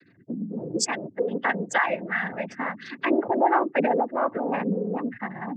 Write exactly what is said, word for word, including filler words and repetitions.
ดิฉันตื้นตันใจมากเลยค่ะ อันนี้คุณจะลองไปเดินรอบ ๆ โรงแรมดูนะคะ